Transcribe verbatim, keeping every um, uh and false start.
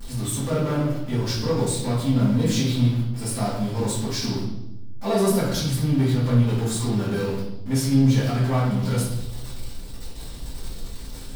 Jízdu Superman, jehož provoz platíme my všichni ze státního rozpočtu. Ale zase tak přísný bych na paní Lipovskou nebyl. Myslím, že adekvátní trest